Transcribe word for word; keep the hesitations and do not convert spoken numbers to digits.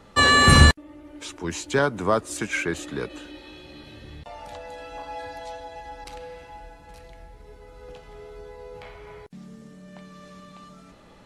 Спустя двадцать шесть лет.